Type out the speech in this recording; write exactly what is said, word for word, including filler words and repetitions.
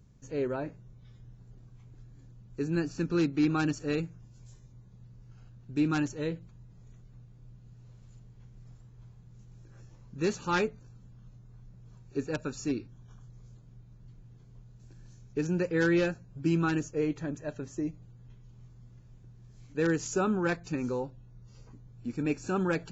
A, right? Isn't that simply B minus A? B minus A? This height is f of c. Isn't the area B minus A times f of c? There is some rectangle, you can make some rectangle